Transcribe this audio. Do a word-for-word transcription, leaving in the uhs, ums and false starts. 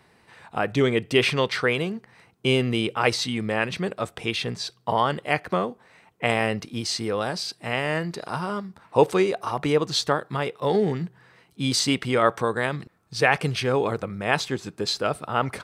uh, doing additional training in the I C U management of patients on ECMO and E C L S, and um, hopefully I'll be able to start my own E C P R program. Zach and Joe are the masters at this stuff. I'm